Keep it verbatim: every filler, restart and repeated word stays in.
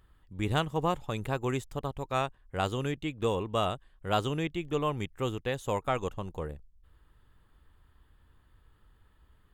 বিধানসভাত সংখ্যাগৰিষ্ঠতা থকা ৰাজনৈতিক দল বা ৰাজনৈতিক দলৰ মিত্ৰজোঁটে চৰকাৰ গঠন কৰে।